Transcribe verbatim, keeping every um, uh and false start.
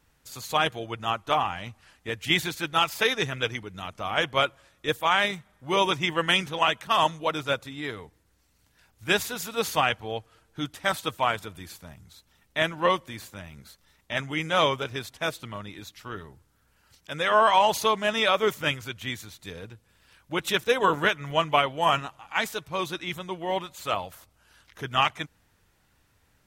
this disciple would not die. Yet Jesus did not say to him that he would not die, but if I will that he remain till I come, what is that to you? This is the disciple who testifies of these things and wrote these things, and we know that his testimony is true. And there are also many other things that Jesus did, which if they were written one by one, I suppose that even the world itself could not contain.